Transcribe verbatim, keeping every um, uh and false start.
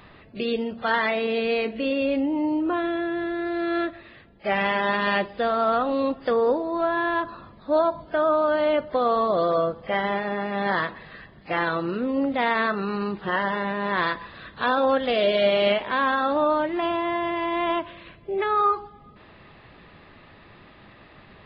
บินไปบินมากาสองตัวหกตัวโปกากำดำผ้าเอาเล่เอาแลนก